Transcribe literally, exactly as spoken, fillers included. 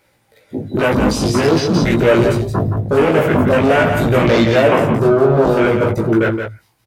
Las necesidades individuales pueden afectar la idoneidad de un modelo en particular.